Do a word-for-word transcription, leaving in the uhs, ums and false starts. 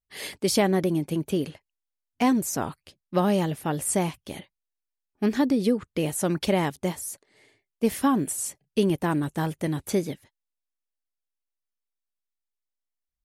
Det tjänade ingenting till. En sak var i alla fall säker. Hon hade gjort det som krävdes. Det fanns inget annat alternativ.